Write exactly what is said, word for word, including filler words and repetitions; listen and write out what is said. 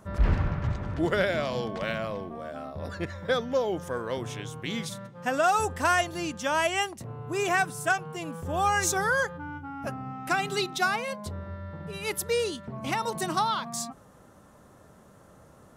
Well, well, well. Hello, ferocious beast. Hello, kindly giant. We have something for you. Sir? Uh, kindly giant? It's me, Hamilton Hawks.